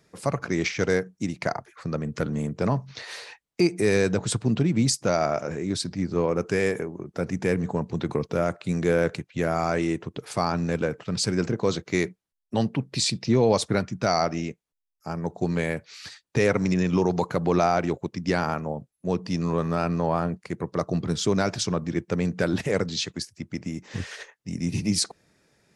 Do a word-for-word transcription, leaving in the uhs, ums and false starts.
far crescere i ricavi fondamentalmente, no? E eh, da questo punto di vista io ho sentito da te tanti termini come appunto il growth hacking, K P I, tutto, funnel, tutta una serie di altre cose che non tutti i C T O aspiranti tali hanno come termini nel loro vocabolario quotidiano, molti non hanno anche proprio la comprensione, altri sono direttamente allergici a questi tipi di, di, di, di discorsi.